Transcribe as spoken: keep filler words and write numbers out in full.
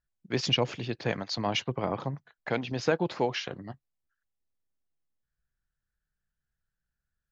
wissenschaftliche Themen zum Beispiel brauchen. Könnte ich mir sehr gut vorstellen. Ne?